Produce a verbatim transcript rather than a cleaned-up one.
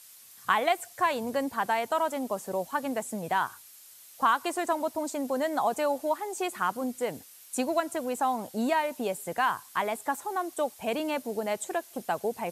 알래스카 인근 바다에 떨어진 것으로 확인됐습니다. 과학기술정보통신부는 어제 오후 한 시 사 분쯤 지구관측 위성 이알비에스가 알래스카 서남쪽 베링해 부근에 추락했다고 밝혔습니다.